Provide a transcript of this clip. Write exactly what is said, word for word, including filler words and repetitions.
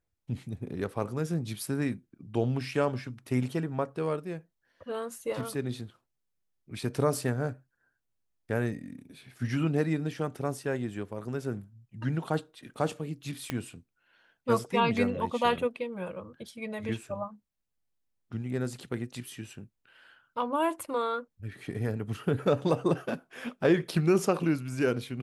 Ya farkındaysan cipste de donmuş yağmış şu tehlikeli bir madde vardı ya Trans ya. cipslerin için. İşte trans yağ ha. Yani vücudun her yerinde şu an trans yağ geziyor. Farkındaysan günlük kaç kaç paket cips yiyorsun? Yazık Yok değil ya, mi gün canına o hiç kadar yani? çok yemiyorum. İki güne bir Yiyorsun. falan. Günlük en az iki paket cips yiyorsun. Abartma. Yani bunu Allah Allah. Hayır kimden saklıyoruz biz yani şunu?